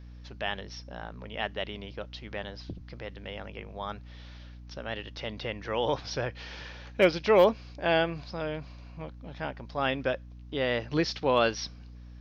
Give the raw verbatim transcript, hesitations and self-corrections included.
for banners. Um, when you add that in, he got two banners compared to me only getting one. So I made it a ten ten draw. So it was a draw. Um, so I can't complain. But yeah, list-wise,